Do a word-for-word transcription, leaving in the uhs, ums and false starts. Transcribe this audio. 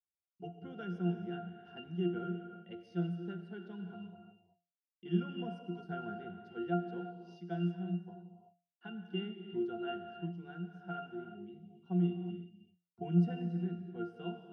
목표 달성을 위한 단계별 액션 스텝 설정 방법, 일론 머스크도 사용하는 전략적 시간 사용법, 함께 도전할 소중한 사람들이 모인 커뮤니티. 본 챌린지는 벌써